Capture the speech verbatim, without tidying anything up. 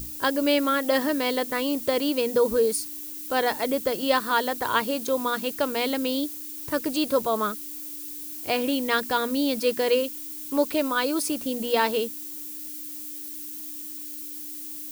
अॻु में मां ॾह मैल ताईं तरी वेंदो हुयुसि, पर अॼु त इहा हालत आहे जो मां हिक मैल में ई थकिजी थो पवां। अहिड़ी नाकामीअ जे करे मूंखे मायूसी थींदी आहे।